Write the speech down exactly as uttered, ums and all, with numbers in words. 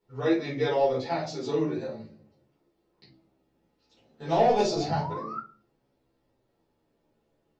rightly get all the taxes owed to him. And all this is happening.